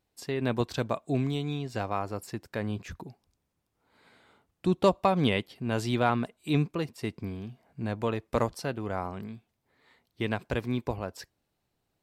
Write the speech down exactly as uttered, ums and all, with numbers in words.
nebo třeba umění zavázat si tkaničku. Tuto paměť nazýváme implicitní neboli procedurální. Je na první pohled